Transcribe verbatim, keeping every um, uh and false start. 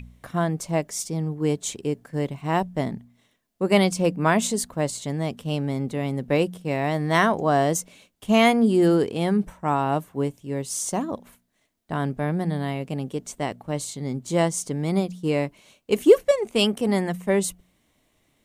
context in which it could happen. We're going to take Marcia's question that came in during the break here, and that was, can you improv with yourself? Don Berman and I are going to get to that question in just a minute here. If you've been thinking in the first